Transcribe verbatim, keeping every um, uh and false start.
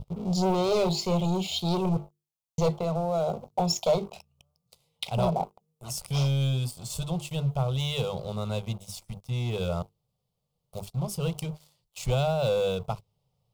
dîner, séries, films, des apéros euh, en Skype. Alors, voilà. Est-ce que ce dont tu viens de parler, on en avait discuté euh, un confinement, c'est vrai que tu as euh, participé